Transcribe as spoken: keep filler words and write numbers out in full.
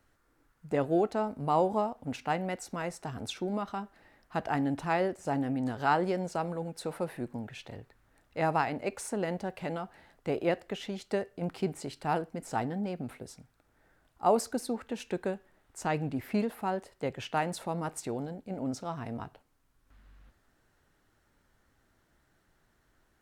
Der Rother, Maurer und Steinmetzmeister Hans Schumacher hat einen Teil seiner Mineraliensammlung zur Verfügung gestellt. Er war ein exzellenter Kenner der Erdgeschichte im Kinzigtal mit seinen Nebenflüssen. Ausgesuchte Stücke zeigen die Vielfalt der Gesteinsformationen in unserer Heimat.